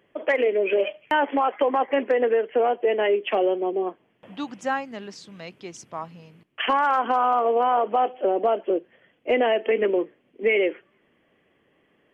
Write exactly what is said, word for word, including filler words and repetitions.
Տել են ուժը։ Ասում ավտոմատեն պենը վերցրած էնայի չալանամա։ Դուք ձայնը լսում եք այս պահին։ Հա, հա, հա, բարձր, բարձր։ Էնա է պենը մոտ, վերև։